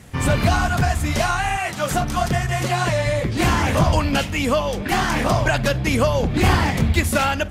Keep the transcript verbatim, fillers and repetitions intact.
सरकार वैसी आए जो सबको देने जाए, न्याय हो, उन्नति हो, न्याय हो, प्रगति हो, न्याय, किसान